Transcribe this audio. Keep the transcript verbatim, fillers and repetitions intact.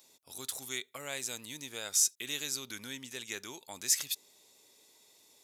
Retrouvez Horizon Universe et les réseaux de Noémie Delgado en description.